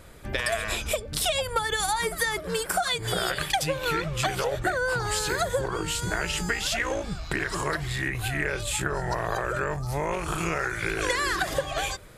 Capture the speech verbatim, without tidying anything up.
کی ما رو آزاد میکنی؟ وقتی که جناب کوسه گرسنش بشه و بخواد یکی از شما رو بخوره. نه